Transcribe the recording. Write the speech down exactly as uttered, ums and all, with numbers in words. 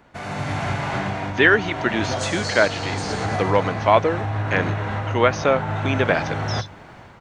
There he produced two tragedies, The Roman Father and Creusa, Queen of Athens.